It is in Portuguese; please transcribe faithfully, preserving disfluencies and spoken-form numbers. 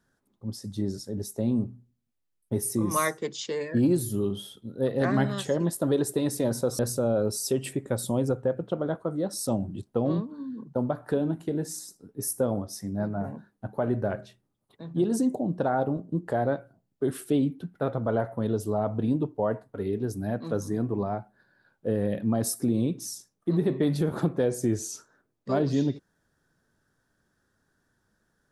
como se diz, eles têm esses market share. I S Os, é, é ah, market share, sim. Mas também eles têm assim, essas, essas certificações até para trabalhar com aviação, de tão, hum. tão bacana que eles estão assim, né, na, uhum. na qualidade. Uhum. E eles encontraram um cara perfeito para trabalhar com eles lá, abrindo porta para eles, né, uhum. trazendo lá é, mais clientes, e de repente acontece isso. Imagina que